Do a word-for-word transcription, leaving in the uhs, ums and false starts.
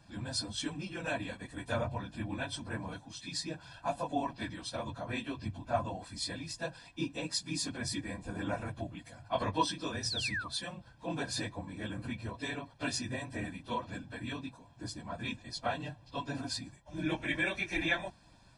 de una sanción millonaria decretada por el Tribunal Supremo de Justicia a favor de Diosdado Cabello, diputado oficialista y ex vicepresidente de la República. A propósito de esta situación, conversé con Miguel Enrique Otero, presidente editor del periódico, desde Madrid, España, donde reside. Lo primero que queríamos